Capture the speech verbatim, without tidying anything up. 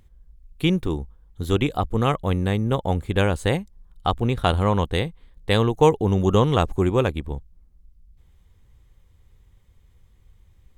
কিন্তু যদি আপোনাৰ অন্যান্য অংশীদাৰ আছে, আপুনি সাধাৰণতে তেওঁলোকৰ অনুমোদন লাভ কৰিব লাগিব।